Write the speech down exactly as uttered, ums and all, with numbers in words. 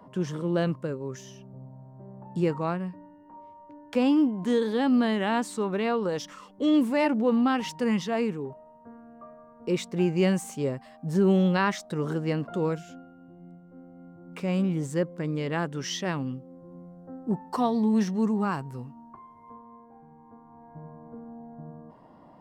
dos relâmpagos. E agora? Quem derramará sobre elas um verbo amar estrangeiro? A estridência de um astro redentor? Quem lhes apanhará do chão o colo esboroado?